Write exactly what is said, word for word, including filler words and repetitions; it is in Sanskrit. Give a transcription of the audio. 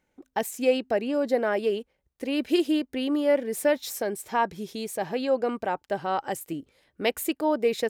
अस्यै परियोजनायै त्रिभिः प्रीमियर् रिसर्च् संस्थाभिः सहयोगं प्राप्तः अस्ति, मेक्सिको देशस्य